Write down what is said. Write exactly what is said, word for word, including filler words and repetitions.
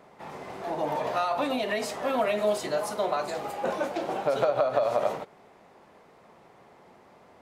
不啊，不用人不用人工洗的，自动拔掉。